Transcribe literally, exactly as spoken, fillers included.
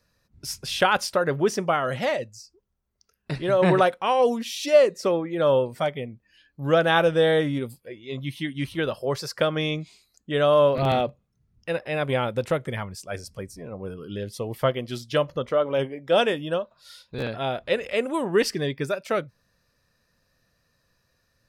shots started whistling by our heads. You know, we're like, oh shit! So you know, fucking run out of there. You and you hear you hear the horses coming. You know, mm-hmm. uh, and and I'll be honest, the truck didn't have any license plates. You know where they lived, so we fucking just jump in the truck, like gun it. You know, yeah. Uh, and and we were risking it because that truck.